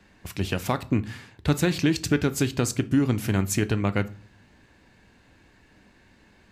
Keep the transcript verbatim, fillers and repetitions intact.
Wirtschaftlicher Fakten. Tatsächlich twittert sich das gebührenfinanzierte Magazin